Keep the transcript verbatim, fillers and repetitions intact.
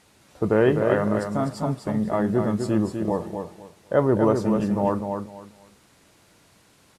Today I understand something I didn't see before. Every blessing ignored.